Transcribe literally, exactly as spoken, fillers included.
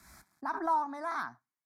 รับรองไหมล่ะ